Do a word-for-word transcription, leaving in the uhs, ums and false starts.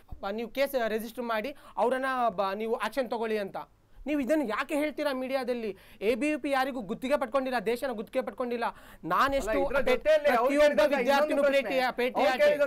ನೀವು case register ಮಾಡಿ ಅವರನ್ನು ಬ ನೀವು ಆ್ಯಕ್ಷನ್ ತೊಗೊಳ್ಳಿ ಅಂತ. ನೀವು ಇದನ್ನು ಯಾಕೆ ಹೇಳ್ತೀರಾ ಮೀಡಿಯಾದಲ್ಲಿ? ಎ ಬಿ ಪಿ ಯಾರಿಗೂ ಗುತ್ತಿಗೆ ಪಡ್ಕೊಂಡಿಲ್ಲ, ದೇಶನ ಗುತ್ತಿಗೆ ಪಡ್ಕೊಂಡಿಲ್ಲ. ನಾನೆಷ್ಟು ವಿದ್ಯಾರ್ಥಿನೂ ಭೇಟಿ